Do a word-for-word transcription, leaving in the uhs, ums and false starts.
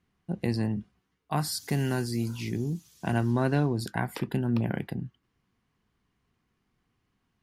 Her father is an Ashkenazi Jew and her mother was African American.